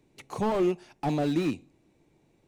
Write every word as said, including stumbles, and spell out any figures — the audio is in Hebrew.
כל עמלי.